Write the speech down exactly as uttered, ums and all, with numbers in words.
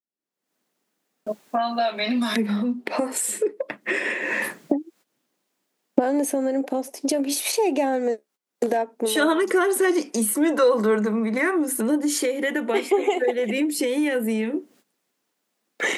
Vallahi benim ayrım pas. Ben de sanırım pas diyeceğim. Hiçbir şey gelmedi aklıma. Şu ana kadar sadece ismi doldurdum biliyor musun? Hadi şehre de başta söylediğim şeyi yazayım.